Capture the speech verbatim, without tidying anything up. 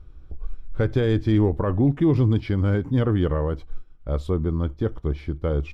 Хотя эти его прогулки уже начинают нервировать, особенно тех, кто считает,